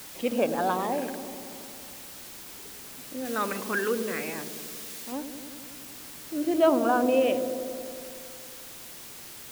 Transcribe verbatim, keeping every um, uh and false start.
คิดเห็นอะไรเราเป็นคนรุ่นไหนอ่ะมันคือเรื่องของเรานี่